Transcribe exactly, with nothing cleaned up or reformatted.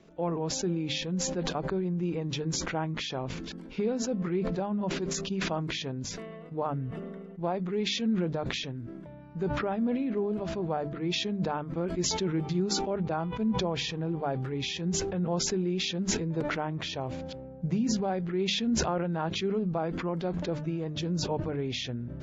or oscillations that occur in the engine's crankshaft. Here's a breakdown of its key functions. one. Vibration reduction. The primary role of a vibration damper is to reduce or dampen torsional vibrations and oscillations in the crankshaft. These vibrations are a natural byproduct of the engine's operation.